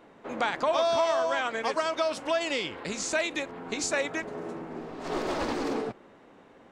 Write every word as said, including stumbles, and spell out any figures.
Back. Oh, oh, a car around it. Around goes Blaney. He saved it. He saved it.